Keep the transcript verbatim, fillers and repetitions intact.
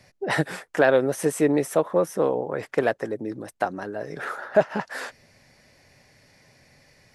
Claro, no sé si en mis ojos o es que la tele misma está mala, digo.